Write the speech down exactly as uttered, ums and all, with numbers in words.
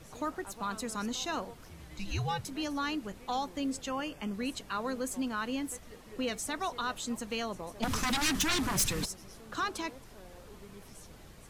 corporate sponsors on the show. Do you want to be aligned with all things Joy and reach our listening audience? We have several options available, including our Joy Boosters. Contact